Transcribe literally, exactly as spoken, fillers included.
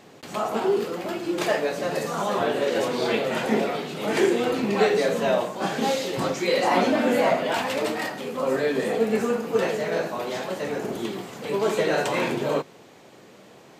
What, what, do you, what do you type yourself as? You get yourself. Oh, three as I didn't do that. Oh, really? Who put that Samuel for you? What's Samuel's key? What's Samuel's name?